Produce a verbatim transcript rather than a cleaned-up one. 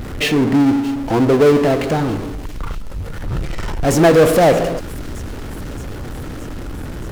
she'll be on the way back down. As a matter of fact,